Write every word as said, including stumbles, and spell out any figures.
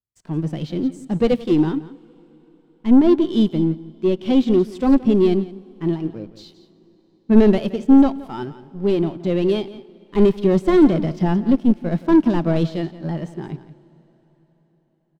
conversations, a bit of humour, and maybe even the occasional strong opinion and language. Remember, if it's not fun, we're not doing it, and if you're a sound editor looking for a fun collaboration, let us know.